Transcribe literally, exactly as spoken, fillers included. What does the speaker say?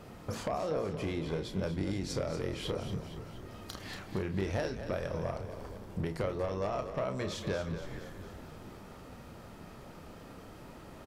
The father of Jesus, Nabi Isa alayhi salam, will be helped by Allah, because Allah promised them